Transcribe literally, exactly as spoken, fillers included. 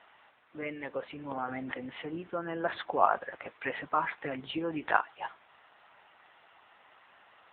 Venne così nuovamente inserito nella squadra che prese parte al Giro d'Italia.